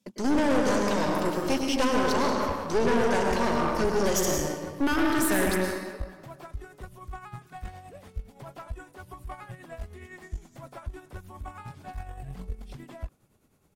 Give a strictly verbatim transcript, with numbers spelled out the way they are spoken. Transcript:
At Blue Nile dot com for fifty dollars off. Blue Nile dot com, code LISTEN. Mom deserves.